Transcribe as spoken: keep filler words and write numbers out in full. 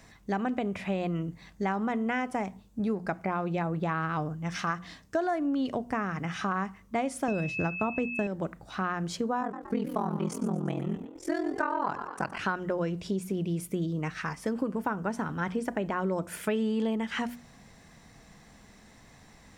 แล้วมันเป็นเทรนด์แล้วมันน่าจะอยู่กับเรายาวๆนะคะก็เลยมีโอกาสนะคะได้เสิร์ชแล้วก็ไปเจอบทความชื่อว่า Reform This Moment ซึ่งก็จัดทำโดย ที ซี ดี ซี นะคะซึ่งคุณผู้ฟังก็สามารถที่จะไปดาวน์โหลดฟรีเลยนะคะ